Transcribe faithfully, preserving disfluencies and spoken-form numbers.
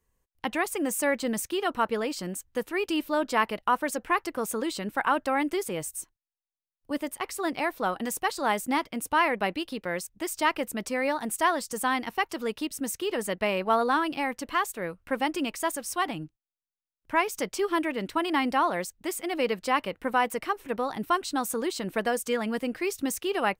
Addressing the surge in mosquito populations, the three D Flow jacket offers a practical solution for outdoor enthusiasts. With its excellent airflow and a specialized net inspired by beekeepers, this jacket's material and stylish design effectively keeps mosquitoes at bay while allowing air to pass through, preventing excessive sweating. Priced at two hundred twenty-nine dollars, this innovative jacket provides a comfortable and functional solution for those dealing with increased mosquito activity.